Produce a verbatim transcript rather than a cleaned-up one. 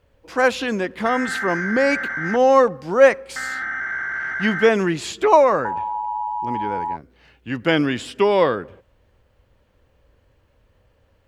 Oppression that comes from make more bricks. You've been restored. Let me do that again. You've been restored.